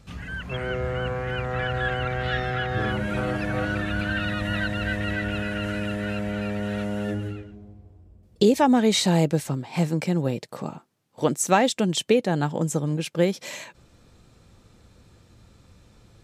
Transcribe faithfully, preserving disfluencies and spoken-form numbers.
Eva Marie Scheibe vom Heaven Can Wait Chor. Rund zwei Stunden später nach unserem Gespräch